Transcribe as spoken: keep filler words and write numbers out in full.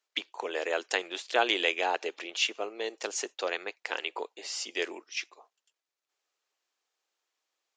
piccole realtà industriali legate principalmente al settore meccanico e siderurgico.